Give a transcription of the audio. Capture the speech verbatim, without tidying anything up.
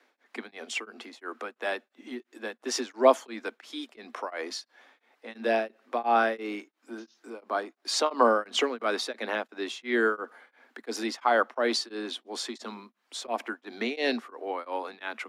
given the uncertainties here, but that that this is roughly the peak in price, and that by the, by summer and certainly by the second half of this year, because of these higher prices, we'll see some softer demand for oil and natural